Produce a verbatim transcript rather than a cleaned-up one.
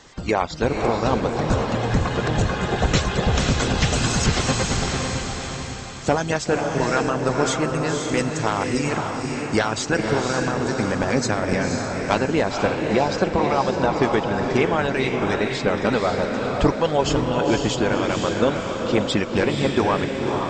Yaşlar programmasi. Salam yaşlar, programmamda hoş geldiniz. Men Tahir. Yaşlar programmamızı dinlemeye çağırıyan qadrli yaşlar. Yaşlar programmasına söhbetimizin temalary bu işlerden ibaret. Türkmen goşunyna ötüşleri aramazdan kemçiliklerin hem devam etdi.